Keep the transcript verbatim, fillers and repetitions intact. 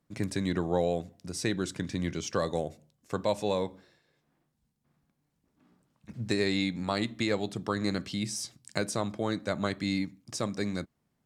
continue to roll. The Sabres continue to struggle. For Buffalo, they might be able to bring in a piece at some point. That might be something that